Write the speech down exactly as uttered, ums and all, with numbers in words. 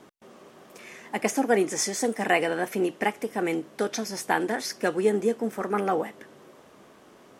Aquesta organització s'encarrega de definir pràcticament tots els estàndards que avui en dia conformen la web.